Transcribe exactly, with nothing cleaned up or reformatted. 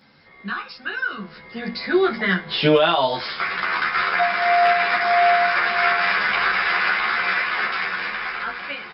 Nice move. There are two of them. Jewels.